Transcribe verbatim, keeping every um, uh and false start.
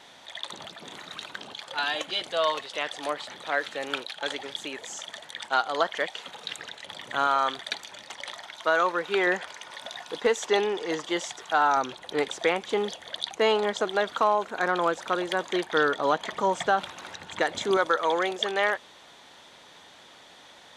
I did, though, just add some more parts, and as you can see, it's uh, electric. Um, but over here, the piston is just um, an expansion thing or something I've called. I don't know what it's called exactly for electrical stuff. It's got two rubber O-rings in there.